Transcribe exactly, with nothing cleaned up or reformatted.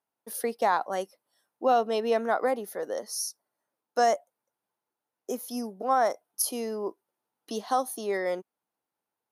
freak out, like, well, maybe I'm not ready for this. But if you want to be healthier and